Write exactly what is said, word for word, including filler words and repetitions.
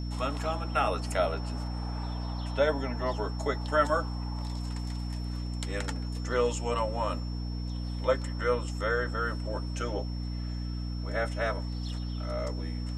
of Uncommon Knowledge College. Today we're going to go over a quick primer in Drills one oh one. Electric drill is a very, very important tool. We have to have them. Uh, we